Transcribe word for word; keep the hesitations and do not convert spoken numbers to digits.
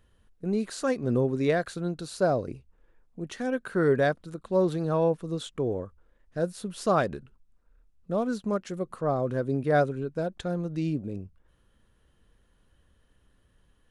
in the excitement over the accident to Sally, which had occurred after the closing hour for the store, had subsided, not as much of a crowd having gathered at that time of the evening.